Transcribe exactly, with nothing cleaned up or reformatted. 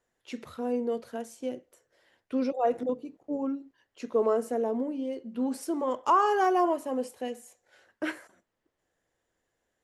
Tu prends une autre assiette, toujours avec l'eau qui coule, tu commences à la mouiller doucement. Oh là là, moi ça me stresse.